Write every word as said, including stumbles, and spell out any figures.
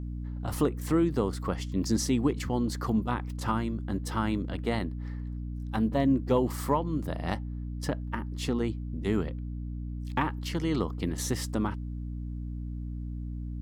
I flick through those questions and see which ones come back time and time again, and then go from there to actually do it. Actually look in a systematic